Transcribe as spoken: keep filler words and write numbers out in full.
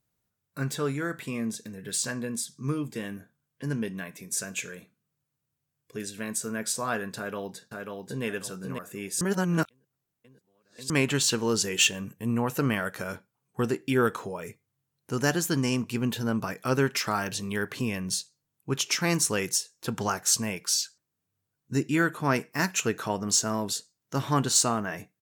until Europeans and their descendants moved in in the mid-nineteenth century. Please advance to the next slide entitled, titled The Natives of the Northeast. The major civilization in North America were the Iroquois, though that is the name given to them by other tribes and Europeans, which translates to black snakes. The Iroquois actually called themselves the Haudenosaunee,